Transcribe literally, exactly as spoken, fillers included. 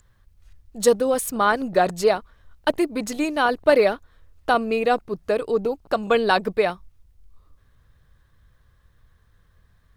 ਜਦੋਂ ਅਸਮਾਨ ਗਰਜਿਆ ਅਤੇ ਬਿਜਲੀ ਨਾਲ ਭਰਿਆ ਤਾਂ ਮੇਰਾ ਪੁੱਤਰ ਉਦੋਂ ਕੰਬਣ ਲੱਗ ਪਿਆ।